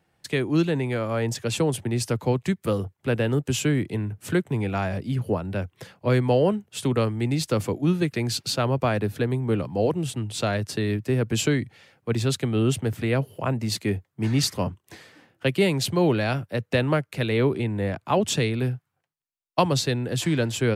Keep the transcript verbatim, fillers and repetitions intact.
skal udlændinge- og integrationsminister Kaare Dybvad blandt andet besøge en flygtningelejr i Rwanda. Og i morgen slutter minister for udviklingssamarbejde Flemming Møller Mortensen sig til det her besøg, hvor de så skal mødes med flere rwandiske ministre. Regeringens mål er, at Danmark kan lave en aftale om at sende asylansøgere